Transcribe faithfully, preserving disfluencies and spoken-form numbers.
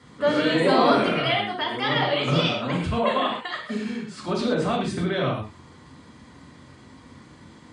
そう思ってくれると助かる。嬉しい。少しぐらいサービスしてくれよ。